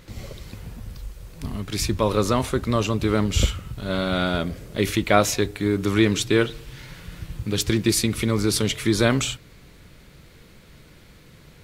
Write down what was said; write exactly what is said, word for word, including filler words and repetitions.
A principal razão foi que nós não tivemos uh, a eficácia que deveríamos ter das trinta e cinco finalizações que fizemos.